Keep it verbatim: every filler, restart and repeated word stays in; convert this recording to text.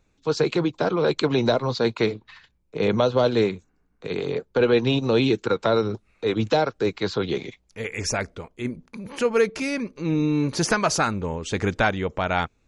pues hay que evitarlo, hay que blindarnos, hay que, eh, más vale eh, prevenir, ¿no? Y tratar de evitar de que eso llegue. Eh, exacto. ¿Y sobre qué mmm, se están basando, secretario, para